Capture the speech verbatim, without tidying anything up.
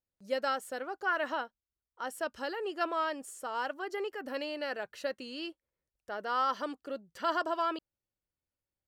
यदा सर्वकारः असफलनिगमान् सार्वजनिकधनेन रक्षति तदाहं क्रुद्धः भवामि।